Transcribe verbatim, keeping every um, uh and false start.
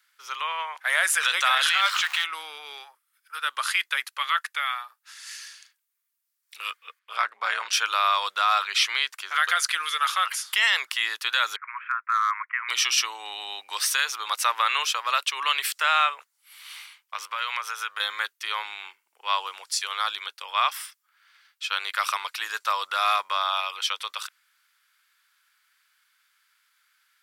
זה לא... היה איזה רגע תהליך. אחד שכאילו, לא יודע, בכית, התפרקת... רק ביום של ההודעה הרשמית. רק אז כאילו זה נחץ. כן, כי אתה יודע, זה כמו שאתה מכיר מישהו שהוא גוסס במצב אנוש, אבל עד שהוא לא נפטר, אז ביום הזה זה באמת יום, וואו, אמוציונלי מטורף, שאני ככה מקליד את ההודעה ברשתות אחרות.